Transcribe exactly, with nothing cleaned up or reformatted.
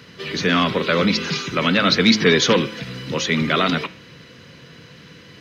que se llama Protagonistas. La mañana se viste de sol o se engalana